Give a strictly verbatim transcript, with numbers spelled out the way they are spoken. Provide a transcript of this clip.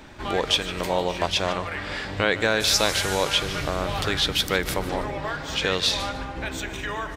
watching them all on my channel. Right guys, thanks for watching and please subscribe for more. Cheers.